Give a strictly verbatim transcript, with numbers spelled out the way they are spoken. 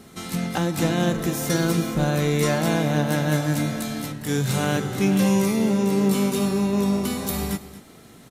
agar kesampaian ke hatimu.